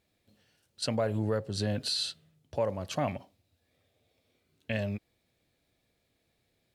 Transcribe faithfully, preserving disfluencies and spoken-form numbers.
somebody who represents part of my trauma. And